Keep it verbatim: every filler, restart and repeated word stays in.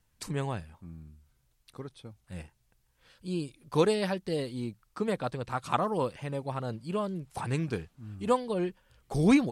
투명화예요. 음. 그렇죠. 예. 이 거래할 때 이 금액 같은 거 다 가로로 해내고 하는 이런 관행들 음. 이런 걸 거의